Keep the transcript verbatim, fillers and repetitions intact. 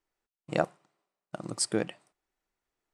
Yep, that looks good.